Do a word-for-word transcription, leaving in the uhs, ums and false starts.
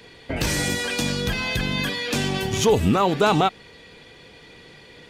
Jornal da Ma...